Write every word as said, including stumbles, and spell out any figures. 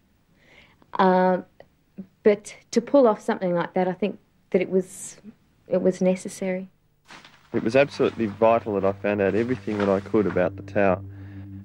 Uh, but to pull off something like that, I think that it was, it was necessary. It was absolutely vital that I found out everything that I could about the tower.